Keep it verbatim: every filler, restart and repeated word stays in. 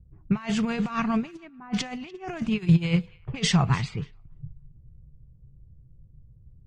مجموعه برنامه مجله رادیویی کشاورزی.